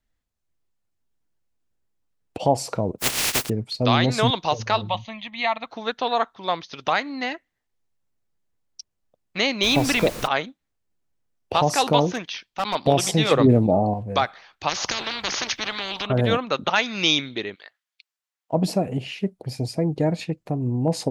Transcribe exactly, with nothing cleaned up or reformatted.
Pascal. Herif sen Dyne ne nasıl bir oğlum? Pascal adam? basıncı bir yerde kuvvet olarak kullanmıştır. Dyne ne? Ne? Neyin birimi Pascal, Dyne? Pascal Pascal basınç. Tamam, onu basınç biliyorum. birimi abi. Bak, Pascal'ın basınç birimi olduğunu Hani biliyorum da Dyne neyin birimi? abi sen eşek misin? Sen gerçekten nasıl